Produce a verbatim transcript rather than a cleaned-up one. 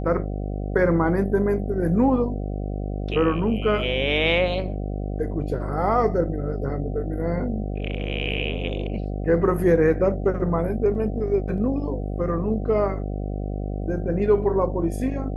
estar permanentemente desnudo, pero nunca... ¿Qué? Escucha, ah, termina, déjame terminar. ¿Qué? ¿Qué prefieres? ¿Estar permanentemente desnudo, pero nunca detenido por la policía?